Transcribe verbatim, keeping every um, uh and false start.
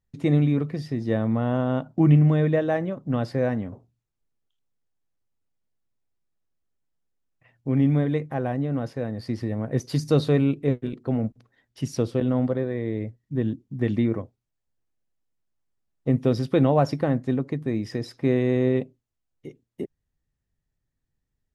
Tiene un libro que se llama Un inmueble al año no hace daño. Un inmueble al año no hace daño, sí se llama. Es chistoso el, el como chistoso el nombre de, del, del libro. Entonces, pues no, básicamente lo que te dice es que